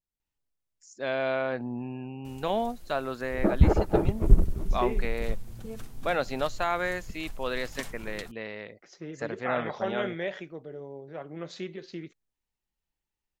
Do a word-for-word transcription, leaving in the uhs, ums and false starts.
Eh, no, a los de Galicia también, Sí, aunque, bueno, si no sabes, sí podría ser que le, le- sí, se pues yo- refieran a lo al mejor no en español. México, pero algunos sitios sí.